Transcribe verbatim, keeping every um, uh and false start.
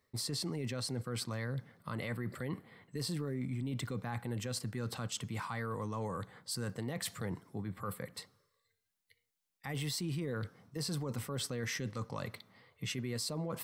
consistently adjusting the first layer on every print, this is where you need to go back and adjust the B L touch to be higher or lower so that the next print will be perfect. As you see here, this is what the first layer should look like. It should be a somewhat